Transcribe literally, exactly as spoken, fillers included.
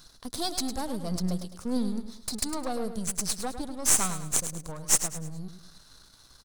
I can't do better than to make it clean, to do away with these disreputable signs, said the boy stubbornly.